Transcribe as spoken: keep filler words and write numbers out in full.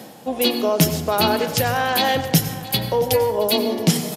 Moving cause it's party time. Oh, oh, oh.